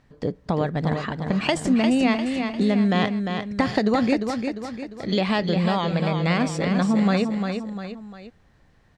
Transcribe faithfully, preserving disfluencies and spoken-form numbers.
تطور بدل حق. بنحس ان هي لما تاخد وقت لهذا النوع من الناس ان هم